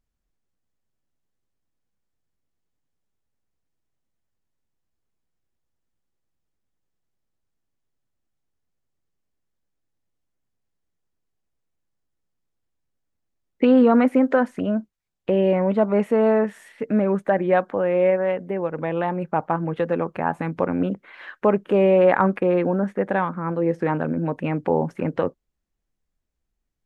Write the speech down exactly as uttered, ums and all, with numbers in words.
Sí, yo me siento así. Eh, muchas veces me gustaría poder devolverle a mis papás mucho de lo que hacen por mí, porque aunque uno esté trabajando y estudiando al mismo tiempo, siento